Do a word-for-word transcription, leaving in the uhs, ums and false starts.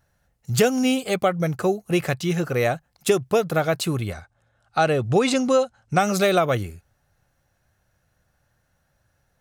जोंनि एपार्टमेन्टखौ रैखाथि होग्राया जोबोद रागा थिउरिया आरो बयजोंबो नांज्लायलाबायो!